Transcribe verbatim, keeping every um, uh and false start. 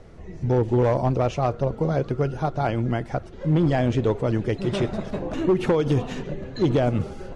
Borgula András által, akkor rájöttük, hogy hát álljunk meg, hát mindjárt zsidók vagyunk egy kicsit. Úgyhogy igen,